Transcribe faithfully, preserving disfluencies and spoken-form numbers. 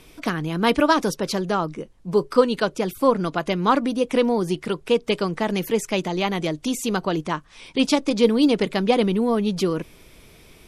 Cane, ha mai provato Special Dog? Bocconi cotti al forno, patè morbidi e cremosi, crocchette con carne fresca italiana di altissima qualità, ricette genuine per cambiare menù ogni giorno.